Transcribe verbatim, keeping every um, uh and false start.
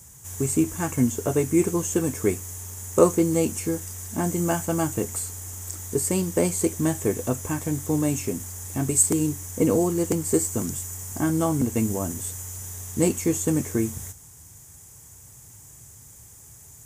we see patterns of a beautiful symmetry, both in nature and in mathematics. The same basic method of pattern formation can be seen in all living systems and non-living ones. Nature's symmetry